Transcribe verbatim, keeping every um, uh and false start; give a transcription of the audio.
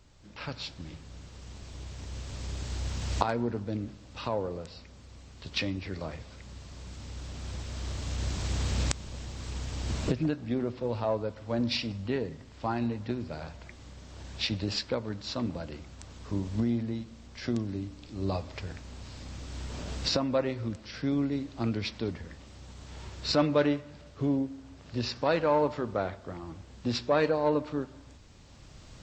touched me, I would have been powerless to change your life. Isn't it beautiful how that when she did finally do that, she discovered somebody who really, truly loved her. Somebody who truly understood her. Somebody who, despite all of her background, despite all of her